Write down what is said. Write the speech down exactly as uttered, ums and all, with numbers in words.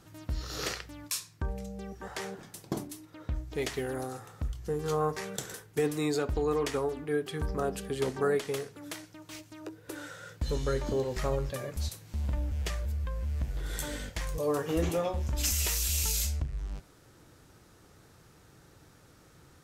Take your uh, thing off. Bend these up a little. Don't do it too much because you'll break it. You'll break the little contacts. Lower hinge off.